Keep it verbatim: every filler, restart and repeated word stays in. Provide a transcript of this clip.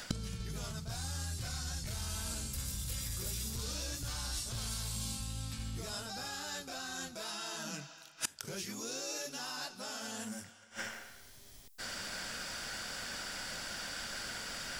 You're gonna burn, burn, burn, 'cause you would not burn. You're gonna burn, burn, burn, 'cause you would not burn.